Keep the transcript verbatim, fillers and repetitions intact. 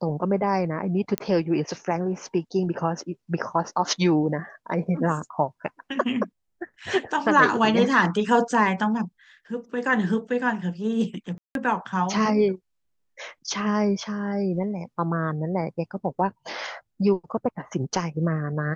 ตรงๆก็ไม่ได้นะ I need to tell you it's frankly speaking because it because of you นะไอ้ลาออกต้องละไว้ในฐานที่เข้าใจต้องแบบฮึบไว้ก่อนฮึบไว้ก่อนค่ะพี่อย่าไปบอกเขาใช่ใช่ใช่นั่นแหละประมาณนั้นแหละแกก็บอกว่ายูก็ไปตัดสินใจมานะ